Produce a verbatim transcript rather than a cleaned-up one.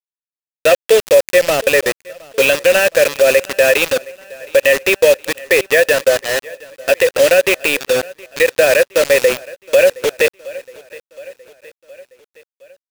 ਸਭ ਤੋਂ ਸੌਖੇ ਮਾਮਲੇ ਵਿੱਚ ਉਲੰਘਣਾ ਕਰਨ ਵਾਲੇ ਖਿਡਾਰੀ ਨੂੰ ਪੈਨਲਟੀ ਬਾਕਸ ਵਿੱਚ ਭੇਜਿਆ ਜਾਂਦਾ ਹੈ ਅਤੇ ਉਹਨਾਂ ਦੀ ਟੀਮ ਨੂੰ ਨਿਰਧਾਰਤ ਸਮੇਂ ਲਈ ਬਰਫ਼ ਉੱਤੇ